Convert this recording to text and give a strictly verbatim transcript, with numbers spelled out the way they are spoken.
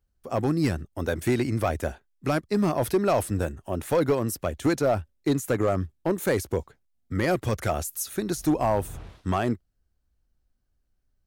abonnieren und empfehle ihn weiter. Bleib immer auf dem Laufenden und folge uns bei Twitter, Instagram und Facebook. Mehr Podcasts findest du auf mein